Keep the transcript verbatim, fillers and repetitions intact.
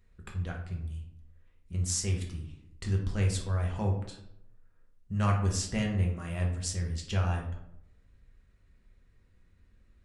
for conducting me in safety to the place where I hoped, notwithstanding my adversary's jibe.